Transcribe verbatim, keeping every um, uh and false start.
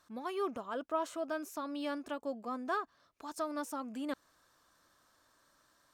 म यो ढल प्रशोधन संयन्त्रको गन्ध पचाउन सक्दिनँ।